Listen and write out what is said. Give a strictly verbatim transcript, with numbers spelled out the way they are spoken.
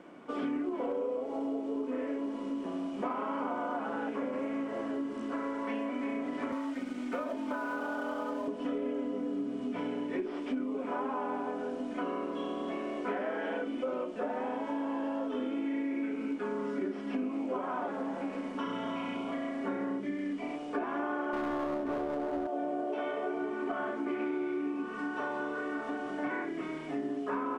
You holding my hand. The mountain is too high, and the valley is too wide. Down on my knees,